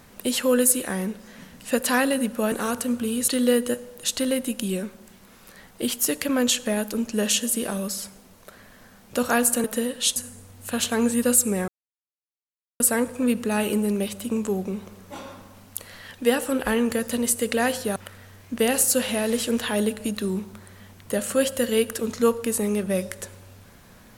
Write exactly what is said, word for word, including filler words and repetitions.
Ich hole sie ein, verteile die Bäume Atemblies, stille, stille die Gier. Ich zücke mein Schwert und lösche sie aus. Doch als der Nette verschlang sie das Meer, versanken wie Blei in den mächtigen Wogen. Wer von allen Göttern ist dir gleich, ja? Wer ist so herrlich und heilig wie du, der Furcht erregt und Lobgesänge weckt?